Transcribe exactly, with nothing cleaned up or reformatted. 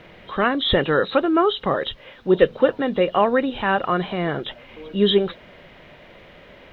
crime center for the most part with equipment they already had on hand, using